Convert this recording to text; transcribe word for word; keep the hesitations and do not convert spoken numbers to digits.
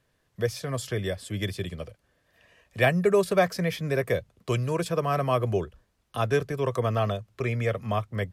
Western Australia സ്വീകരിച്ചിരിക്കുന്നത്. രണ്ട് dose vaccination നിരക്ക് തൊണ്ണൂറ് ശതമാനമാകുമ്പോൾ അതിർത്തി തുറക്കുമെന്നാണ് പ്രീമിയർ മാർക്ക് മെഗ്